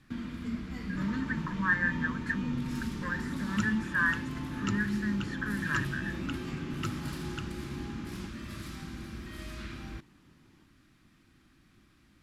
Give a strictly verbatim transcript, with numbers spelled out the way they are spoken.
may require no tools or a standard-sized Frearson screwdriver.